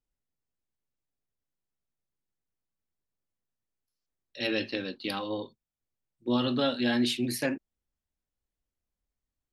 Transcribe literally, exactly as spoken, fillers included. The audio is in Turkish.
Evet evet ya o bu arada yani şimdi sen